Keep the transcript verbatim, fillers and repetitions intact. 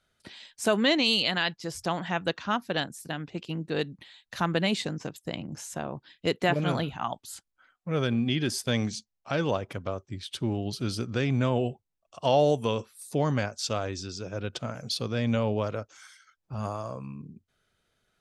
So many, and I just don't have the confidence that I'm picking good combinations of things. So it definitely one of, helps. One of the neatest things I like about these tools is that they know all the format sizes ahead of time. So they know what a, um,